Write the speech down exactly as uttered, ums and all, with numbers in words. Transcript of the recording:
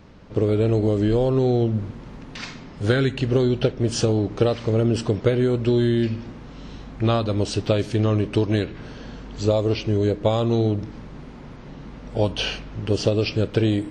Provedenog u avionu, veliki broj utakmica u kratkom vremenskom periodu i nadamo se taj finalni turnir završni u Japanu od dosadašnja tri